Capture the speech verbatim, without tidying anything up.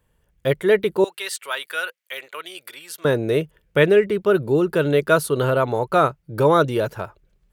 Atletico के striker Antoine Griezmann ने penalty पर गोल करने का सुनहरा मौका गँवा दिया था।